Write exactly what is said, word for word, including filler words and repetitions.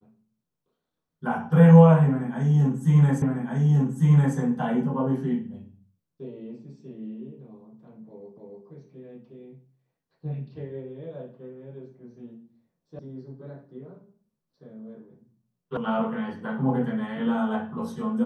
Las tres horas y me- ahí en cine, cine, ahí en cine, sentadito papi firme. Sí, sí, sí, no, tampoco, es que hay que, hay que ver, hay que ver, es que sí, si así súper activa, se duermen. Claro que necesitas como que tener la, la explosión de